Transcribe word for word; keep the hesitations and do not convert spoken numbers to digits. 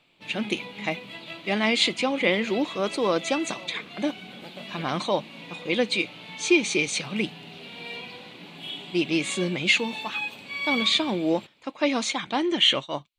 程点开，原来是教人如何做姜枣茶的。看完后，他回了句：“谢谢小李。”莉莉丝没说话。到了上午，她快要下班的时候，